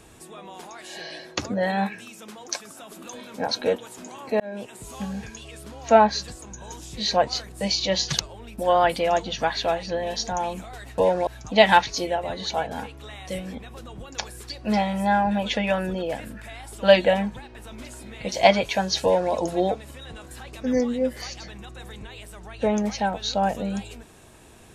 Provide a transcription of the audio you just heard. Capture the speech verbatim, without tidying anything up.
There. That's good. Go um, first. Just like this, just what I do. I just rasterize the layers down. Form. You don't have to do that, but I just like that doing it. And then now make sure you're on the um, logo. Go to edit, transform, or warp, and then just bring this out slightly.